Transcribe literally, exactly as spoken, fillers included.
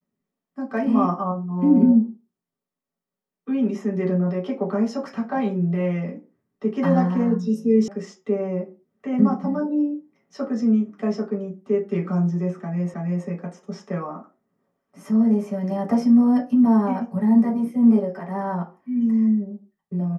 なんかえ、今、あの、うんうん。ウィーンに住んでるので結構外食高いんで、できるだけああ、自炊して、で、まあ、たまうんうん。に食事に外食に行ってっていう感じですかね、さね、生活としては。そうですよね。私も今、ええ、オランダに住んでるから、うんうん。